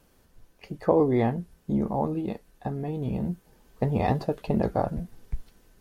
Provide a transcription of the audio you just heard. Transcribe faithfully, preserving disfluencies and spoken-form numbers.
Krikorian knew only Armenian when he entered kindergarten.